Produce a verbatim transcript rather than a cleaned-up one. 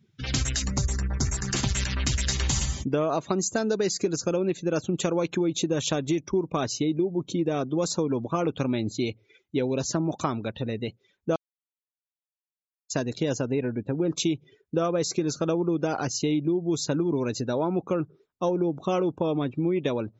د افغانستان د بایسکل ځغلونې فدراسیون چارواکي وایي چې د شارجې ټور په اسیایي لوبو کې د دوه سوه لوبغاړو ترمنځ یو رسم مقام ګټلی دی. صادقي ازادۍ راډیو ته ویل چې د بایسکل ځغلولو د اسیایي لوبو څلور ورځې دوام وکړ او لوبغاړو په مجموعي ډول